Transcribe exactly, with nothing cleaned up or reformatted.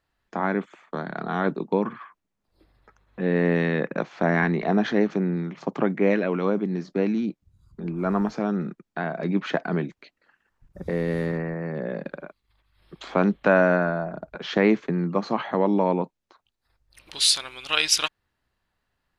انت عارف آه، انا قاعد ايجار. آه، فيعني انا شايف ان الفتره الجايه الاولويه بالنسبه لي اللي انا مثلا آه، اجيب شقه ملك. آه، فانت شايف ان ده صح ولا غلط؟ بص انا من رايي صراحه